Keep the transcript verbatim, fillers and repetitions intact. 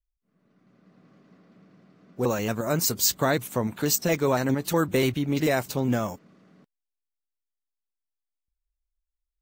Will I ever unsubscribe from Cristego Animator Baby Media? No.